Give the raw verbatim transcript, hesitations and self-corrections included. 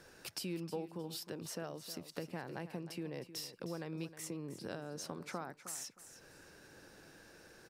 tune vocals themselves if they can. I can tune it when I'm mixing uh, some tracks.